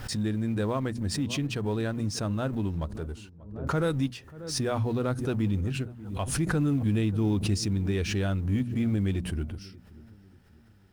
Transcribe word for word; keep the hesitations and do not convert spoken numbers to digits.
Nesillerinin devam etmesi için çabalayan insanlar bulunmaktadır. Kara dik, siyah olarak da bilinir, Afrika'nın güneydoğu kesiminde yaşayan büyük bir memeli türüdür.